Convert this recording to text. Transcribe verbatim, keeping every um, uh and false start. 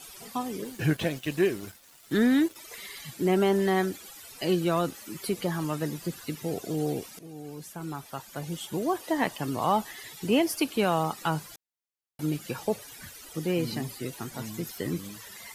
Ja, hur tänker du? Mm. Nej men jag tycker han var väldigt duktig på att, att sammanfatta hur svårt det här kan vara. Dels tycker jag att mycket hopp, och det mm. känns ju fantastiskt mm. fint.